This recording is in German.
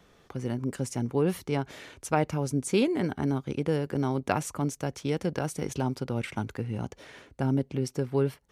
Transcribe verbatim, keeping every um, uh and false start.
Präsidenten Christian Wulff, der zweitausendzehn in einer Rede genau das konstatierte, dass der Islam zu Deutschland gehört. Damit löste Wulff